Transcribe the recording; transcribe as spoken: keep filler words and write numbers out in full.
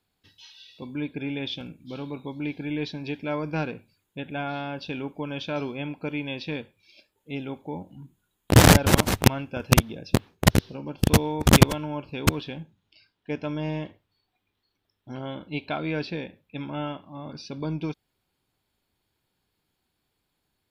Public relation બરાબર. Public relation જેટલા વધારે એટલા છે લોકોને સારું એમ કરીને છે એ લોકો પીઆરમાં માનતા થઈ ગયા છે બરાબર. તો કહેવાનો અર્થ એવો છે કે તમે એ કાવ્ય છે એમાં સંબંધો